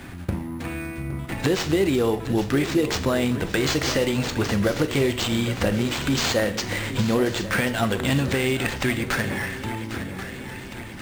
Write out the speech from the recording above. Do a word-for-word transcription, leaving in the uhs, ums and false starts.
This video will briefly explain the basic settings within Replicator G that needs to be set in order to print on the Innovaid three D printer.